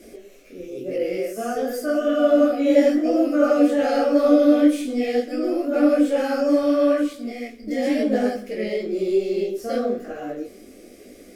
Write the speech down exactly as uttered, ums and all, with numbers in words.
I gryzał sobie długo żałośnie, długo żałośnie, gdzie nad Krynicą kali.